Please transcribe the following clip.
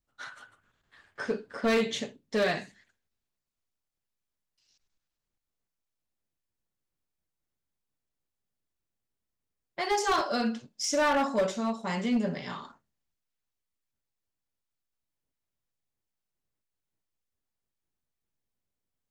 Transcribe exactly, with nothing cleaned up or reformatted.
可可以成对。哎，那像呃，希腊的火车环境怎么样啊？